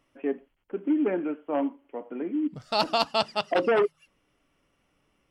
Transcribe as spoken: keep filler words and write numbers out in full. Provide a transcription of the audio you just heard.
I said, could we learn this song properly? Although,